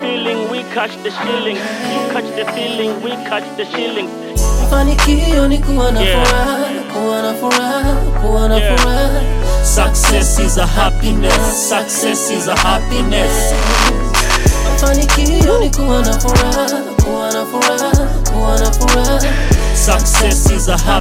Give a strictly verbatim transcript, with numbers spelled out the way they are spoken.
feeling, we catch the shilling. You catch the feeling, we catch the shilling. Mafanikio ni kuwa na furaha, kuwa na furaha, kuwa na furaha. Success is a happiness, success is a happiness. Mafanikio ni kuwa na furaha, kuwa na furaha, kuwa na furaha. Success is a happiness.